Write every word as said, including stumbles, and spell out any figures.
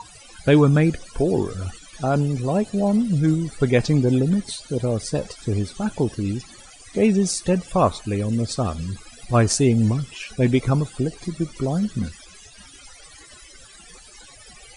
They were made poorer, and like one who, forgetting the limits that are set to his faculties, gazes steadfastly on the sun, by seeing much they become afflicted with blindness.